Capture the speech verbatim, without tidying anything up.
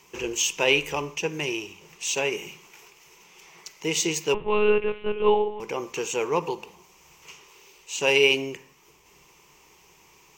and spake unto me, saying, This is the word of the Lord unto Zerubbabel, saying,